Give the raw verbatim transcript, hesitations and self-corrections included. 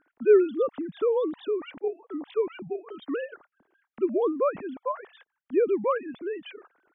There is nothing so unsociable and sociable as man. The one by his vice, the other by his nature.